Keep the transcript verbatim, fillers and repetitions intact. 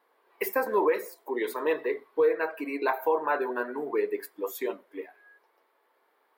Estas nubes, curiosamente, pueden adquirir la forma de una nube de explosión nuclear.